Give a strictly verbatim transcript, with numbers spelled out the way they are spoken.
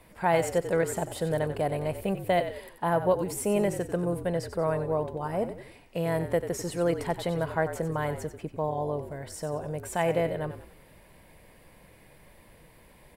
surprised at the reception that I'm getting. I think that uh, what we've seen is that the movement is growing worldwide, and that this is really touching the hearts and minds of people all over. So I'm excited, and I'm